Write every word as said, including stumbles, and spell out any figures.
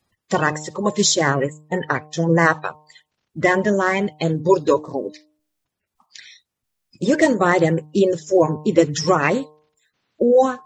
Taraxacum officialis, and Actium lapa, dandelion and burdock root. You can buy them in form either dry or